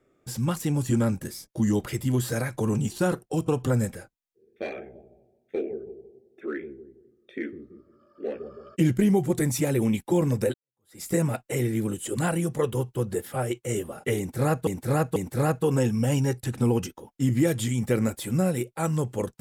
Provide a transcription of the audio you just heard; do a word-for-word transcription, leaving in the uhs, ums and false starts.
más emocionantes, cuyo objetivo será colonizar otro planeta. El primo potenziale unicorno dell'ecosistema è il rivoluzionario prodotto DeFi Eva. È entrato, entrato, entrato nel mainnet tecnologico. I viaggi internazionali hanno portato